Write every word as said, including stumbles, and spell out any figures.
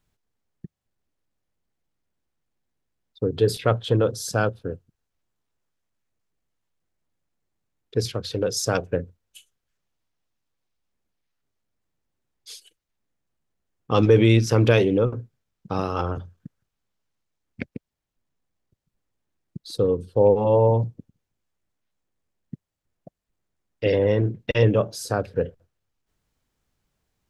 So destruction itself. Destruction itself. Or maybe sometimes, you know, uh, so for an end of suffering.